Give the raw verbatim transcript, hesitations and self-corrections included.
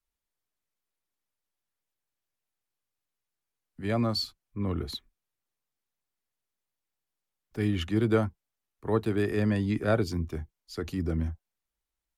Vienas, nulis. Tai išgirdę, protėviai ėmė jį erzinti, sakydami: